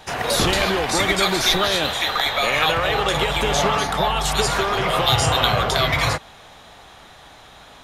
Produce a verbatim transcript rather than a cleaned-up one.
Samuel bringing in the slant. And they're able to get this one across the thirty-five.